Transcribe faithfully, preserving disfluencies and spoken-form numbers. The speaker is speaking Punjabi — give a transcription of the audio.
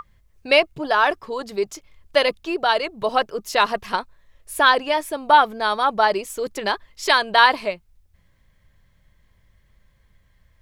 ਮੈਂ ਪੁਲਾੜ ਖੋਜ ਵਿੱਚ ਤਰੱਕੀ ਬਾਰੇ ਬਹੁਤ ਉਤਸ਼ਾਹਿਤ ਹਾਂ! ਸਾਰੀਆਂ ਸੰਭਾਵਨਾਵਾਂ ਬਾਰੇ ਸੋਚਣਾ ਸ਼ਾਨਦਾਰ ਹੈ।